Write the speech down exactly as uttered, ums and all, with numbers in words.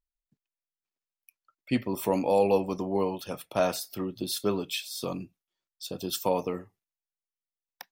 "People from all over the world have passed through this village, son," said his father.